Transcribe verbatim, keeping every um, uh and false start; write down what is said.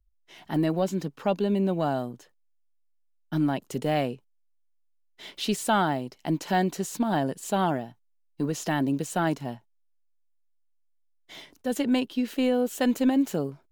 and there wasn't a problem in the world. Unlike today. She sighed and turned to smile at Sarah, who was standing beside her. "Does it make you feel sentimental?"